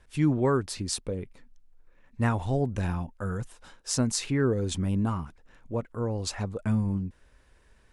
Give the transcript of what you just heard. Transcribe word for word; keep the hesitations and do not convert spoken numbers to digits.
few words he spake. Now hold thou, earth, since heroes may not what earls have owned.